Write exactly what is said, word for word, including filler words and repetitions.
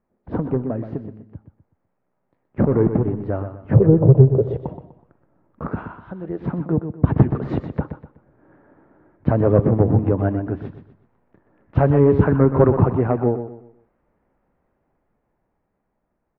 성경 말씀입니다. 초를 부린 자 초를 거둘 것이고 그가 하늘의 상급 받을 것입니다. 자녀가 부모 공경하는 것, 자녀의 삶을 거룩하게 하고